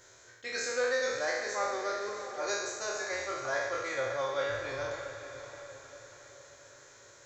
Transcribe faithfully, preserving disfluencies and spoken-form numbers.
ठीक है। सिमिलरली अगर ब्लैक के साथ होगा तो अगर इस तरह से कहीं पर ब्लैक पर कहीं रखा होगा या फिर इधर